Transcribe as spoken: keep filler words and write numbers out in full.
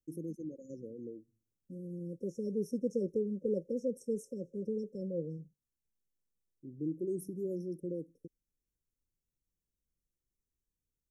इस तरह से नाराज है लोग। हाँ, तो शायद उसी के चलते उनको लगता है शायद स्ट्रेस फैक्टर थोड़ा कम होगा। बिल्कुल इसी की वजह से थोड़ा